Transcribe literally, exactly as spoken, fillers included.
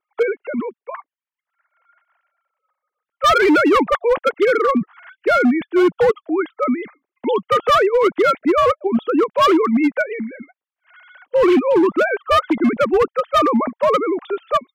pelkkä noppa. Tarina, jonka kohta kerron, käynnistyy potkuistani, mutta sai oikeasti alkunsa jo paljon niitä ennen. Olin ollut lähes kaksikymmentä vuotta Sanoman palveluksessa